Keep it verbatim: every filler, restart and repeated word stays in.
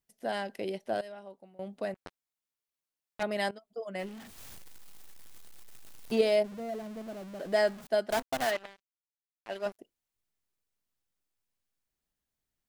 Está, que ya está debajo como un puente, caminando un túnel y es de adelante para atrás, de, de atrás para adelante, algo así.